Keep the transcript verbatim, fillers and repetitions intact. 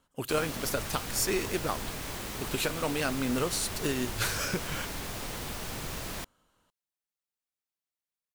Och då har jag inte beställt taxi ibland. Och då känner de igen min röst i...